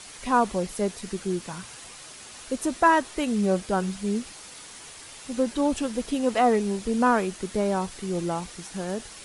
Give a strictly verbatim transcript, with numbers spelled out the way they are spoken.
The cowboy said to the Gruagach, "It's a bad thing you have done to me, for the daughter of the King of Erin will be married the day after your laugh is heard."